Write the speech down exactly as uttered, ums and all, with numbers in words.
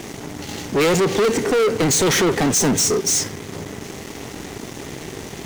We have a political and social consensus